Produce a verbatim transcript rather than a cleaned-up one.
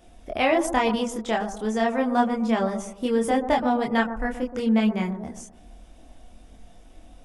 But Aristides the just was ever in love and jealous. He was at that moment not perfectly magnanimous.